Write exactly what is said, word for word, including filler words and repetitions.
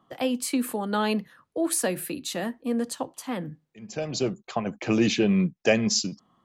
The A two forty-nine also feature in the top ten. In terms of kind of collision density,